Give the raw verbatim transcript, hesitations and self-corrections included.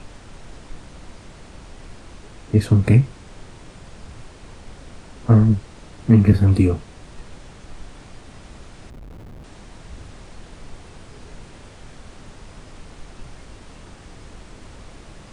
¿Eso qué? Ah, ¿en qué sentido?